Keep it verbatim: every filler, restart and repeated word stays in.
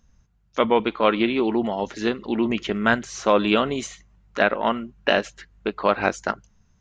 و با بکارگیری علوم حافظه، علومی که من سالیانی است در آن دست به کار هستم